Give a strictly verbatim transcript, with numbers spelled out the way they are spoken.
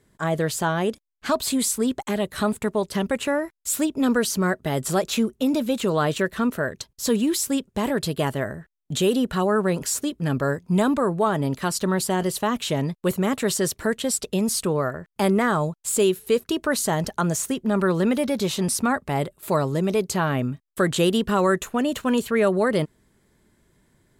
Either side helps you sleep at a comfortable temperature. Sleep Number smart beds let you individualize your comfort so you sleep better together. J D Power ranks Sleep Number number one in customer satisfaction with mattresses purchased in-store. And now, save fifty percent on the Sleep Number Limited Edition smart bed for a limited time. For J D Power twenty twenty-three award in